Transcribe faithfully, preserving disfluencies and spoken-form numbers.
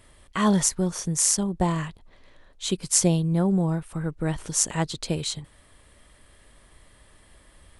Alice Wilson's so bad. She could say no more for her breathless agitation.